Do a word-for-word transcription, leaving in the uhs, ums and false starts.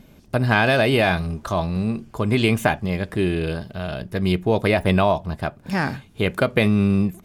ปัญหาหลายๆอย่างของคนที่เลี้ยงสัตว์เนี่ยก็คือเอ่อจะมีพวกพยาธิภายนอกนะครับเห็บก็เป็น